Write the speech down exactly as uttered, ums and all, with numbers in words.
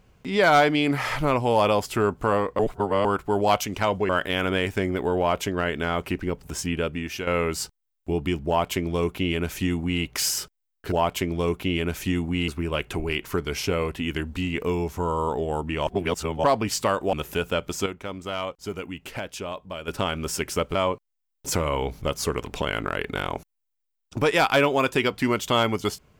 Yeah, I mean, not a whole lot else to report. We're, we're watching Cowboy, our anime thing that we're watching right now, keeping up with the C W shows. We'll be watching Loki in a few weeks. Watching Loki in a few weeks. We like to wait for the show to either be over or be off. We'll also probably start when the fifth episode comes out so that we catch up by the time the sixth episode out. So that's sort of the plan right now. But yeah, I don't want to take up too much time with just